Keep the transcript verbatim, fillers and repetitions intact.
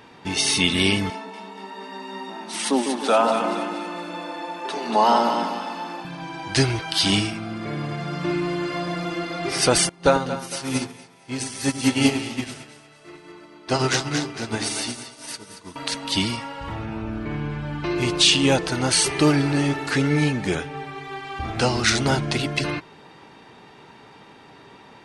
И сирень, султан, туман, дымки. Со станции из-за деревьев должны доноситься гудки. И чья-то настольная книга должна трепетать.